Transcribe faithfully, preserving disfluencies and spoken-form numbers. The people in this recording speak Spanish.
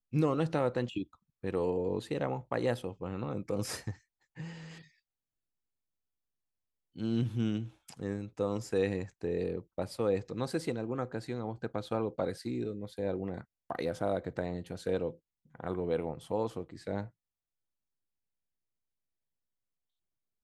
No, no estaba tan chico, pero sí éramos payasos, pues, ¿no? Entonces, ujú, entonces, este, pasó esto. No sé si en alguna ocasión a vos te pasó algo parecido, no sé, alguna payasada que te hayan hecho hacer o algo vergonzoso, quizá.